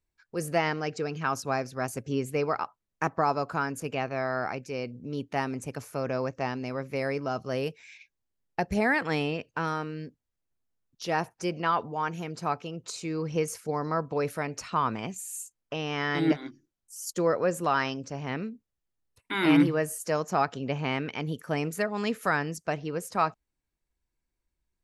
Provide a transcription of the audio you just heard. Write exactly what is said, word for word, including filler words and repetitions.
was them like doing housewives recipes. They were at BravoCon together. I did meet them and take a photo with them. They were very lovely. Apparently, um, Jeff did not want him talking to his former boyfriend, Thomas, and mm. Stuart was lying to him, mm. and he was still talking to him, and he claims they're only friends, but he was talking